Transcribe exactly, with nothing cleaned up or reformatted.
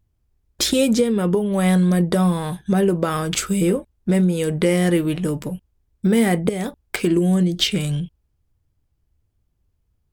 Tye jami abongwen madongo ma Lubanga ocweyo me miyo dero i wi lobo. Me adek kilwongo ni ceng.